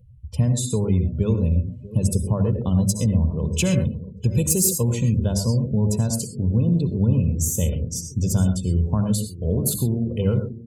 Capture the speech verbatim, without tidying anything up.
ten-story building has departed on its inaugural journey. The Pyxis Ocean vessel will test wind wing sails designed to harness old-school air